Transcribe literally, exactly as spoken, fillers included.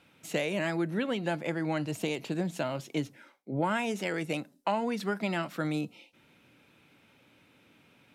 say, and I would really love everyone to say it to themselves, is, why is everything always working out for me